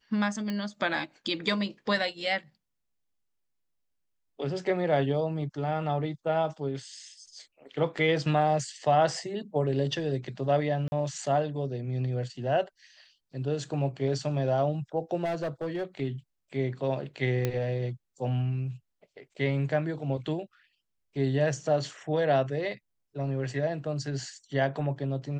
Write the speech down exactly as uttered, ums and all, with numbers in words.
más o menos para que yo me pueda guiar. Pues es que mira, yo mi plan ahorita, pues creo que es más fácil por el hecho de que todavía no salgo de mi universidad. Entonces como que eso me da un poco más de apoyo que, que, co- que, eh, con- que en cambio como tú, que ya estás fuera de la universidad, entonces ya como que no tienes